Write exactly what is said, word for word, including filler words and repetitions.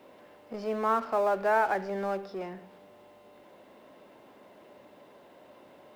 Зима, холода, одинокие.